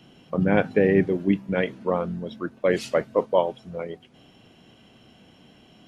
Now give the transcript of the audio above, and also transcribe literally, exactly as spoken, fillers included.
On that day the weeknight run was replaced by Football Tonight.